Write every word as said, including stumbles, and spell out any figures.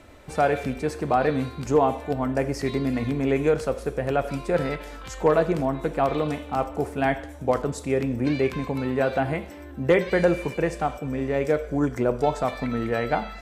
सारे फीचर्स के बारे में जो आपको होंडा की सिटी में नहीं मिलेंगे। और सबसे पहला फीचर है स्कोडा की मोंटे कार्लो में आपको फ्लैट बॉटम स्टीयरिंग व्हील देखने को मिल जाता है। डेड पेडल फुटरेस्ट आपको मिल जाएगा, कूल्ड ग्लव बॉक्स आपको मिल जाएगा।